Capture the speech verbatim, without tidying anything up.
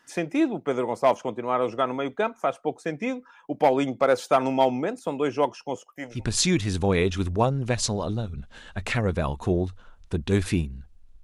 sentido o Pedro Gonçalves continuar a jogar no meio-campo, faz pouco sentido. O Paulinho parece estar num mau momento, são dois jogos consecutivos. He pursued his voyage with one vessel alone, a caravel called the Dauphine.